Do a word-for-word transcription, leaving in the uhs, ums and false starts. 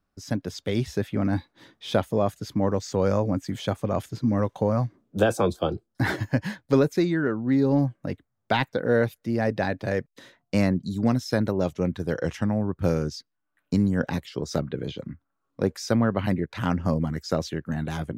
sent to space if you want to shuffle off this mortal soil once you've shuffled off this mortal coil. That sounds fun. But let's say you're a real, like, back-to-earth, D I die type, and you want to send a loved one to their eternal repose in your actual subdivision, like somewhere behind your townhome on Excelsior Grand Avenue.